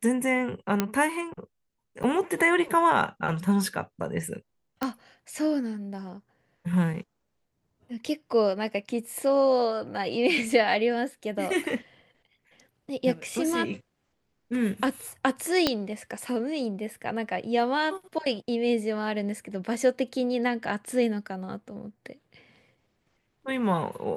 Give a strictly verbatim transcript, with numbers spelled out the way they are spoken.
全然、あの、大変、思ってたよりかは、あの、楽しかったです。あ、そうなんだ。はい。結構なんかきつそうなイメージはありますけど。で屋久島、もし、うん。あつ、暑いんですか寒いんですか？なんか山っぽいイメージもあるんですけど、場所的になんか暑いのかなと思って。今、